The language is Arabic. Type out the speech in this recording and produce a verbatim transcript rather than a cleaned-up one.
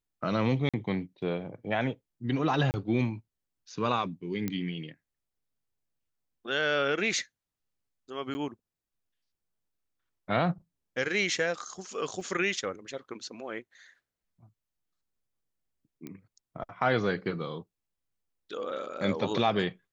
انا ممكن كنت آه، يعني بنقول عليها هجوم، بس بلعب وينج يمين يعني. آه، الريشه زي ما بيقولوا. ها. الريشه، خوف خوف الريشه، ولا مش عارف كانوا بيسموها ايه. حاجه زي كده اهو. آه، انت والله. بتلعب ايه؟